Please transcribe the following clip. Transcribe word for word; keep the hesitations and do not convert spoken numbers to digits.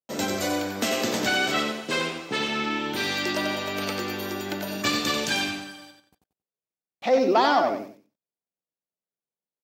Hey, Larry.